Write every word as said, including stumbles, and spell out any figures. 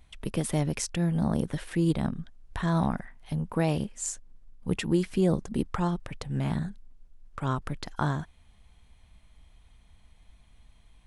because they have externally the freedom, power, and grace which we feel to be proper to man, proper to us.